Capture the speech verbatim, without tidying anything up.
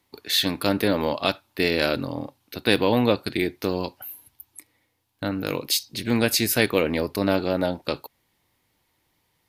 瞬間っていうのもあって、あの、例えば音楽で言うと、なんだろう、自分が小さい頃に大人がなんか